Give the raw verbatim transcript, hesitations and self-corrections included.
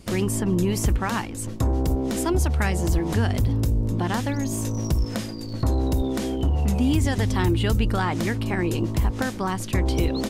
brings some new surprise. Some surprises are good, but others... These are the times you'll be glad you're carrying Pepper Blaster two.